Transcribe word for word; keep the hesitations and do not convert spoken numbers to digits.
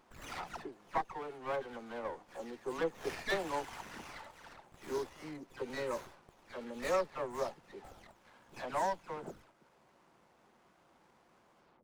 It's buckling right in the middle. And if you lift the single, you'll see the nails. And the nails are rusty. And also,